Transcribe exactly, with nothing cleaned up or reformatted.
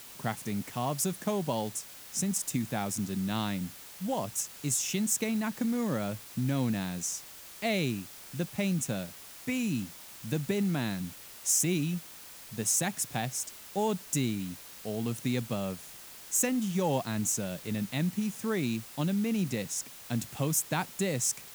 crafting Calves of Cobalt since two thousand nine. What is Shinsuke Nakamura known as? A. The Painter, B. The Bin Man, C. The Sex Pest, or D. All of the above? Send your answer in an M P three on a mini disc and post that disc